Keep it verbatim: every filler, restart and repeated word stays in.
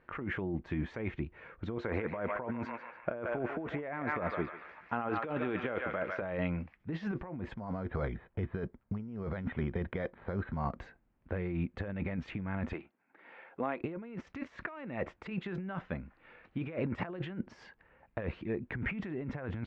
crucial to safety, was also hit by problems uh, for forty-eight hours last week. And I was going to do a joke about saying, this is the problem with smart motorways, is that we knew eventually they'd get so smart they turn against humanity. Like, I mean, it's, Skynet teaches nothing. You get intelligence, uh, computer intelligence